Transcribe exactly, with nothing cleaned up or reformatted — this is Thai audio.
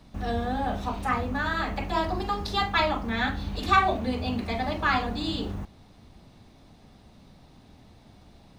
เออขอบใจมากแต่แกก็ไม่ต้องเครียดไปหรอกนะอีกแค่หกเดือนเองเดี๋ยวแกก็ได้ไปแล้วดิ